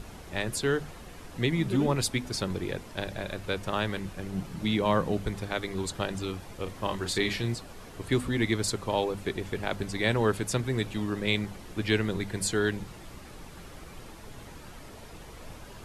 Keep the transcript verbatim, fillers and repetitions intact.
answer, maybe you do mm-hmm. want to speak to somebody at, at, at that time, and, and we are open to having those kinds of, of conversations. So feel free to give us a call if it, if it happens again, or if it's something that you remain legitimately concerned